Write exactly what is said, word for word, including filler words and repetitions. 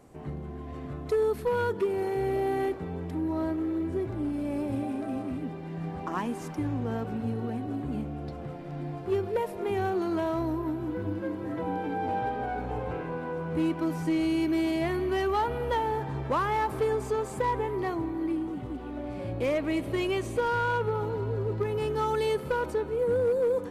to forget once again. I still love you and yet you've left me all alone. People see me and they wonder why I feel so sad and lonely. Everything is sorrow, bringing only thoughts of you.